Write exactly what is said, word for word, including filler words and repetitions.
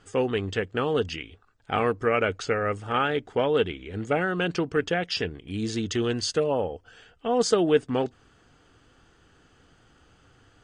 foaming technology. Our products are of high quality, environmental protection, easy to install, also with multiple